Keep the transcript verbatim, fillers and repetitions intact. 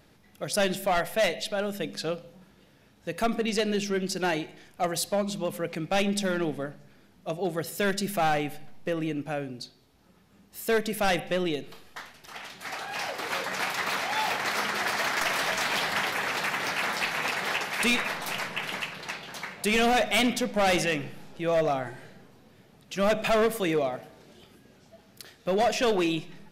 Or sounds far-fetched, but I don't think so. The companies in this room tonight are responsible for a combined turnover of over thirty-five billion pounds. thirty-five billion. Do you, do you know how enterprising you all are? Do you know how powerful you are? But what shall we,